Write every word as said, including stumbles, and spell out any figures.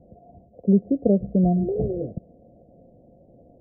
Включи Проксима.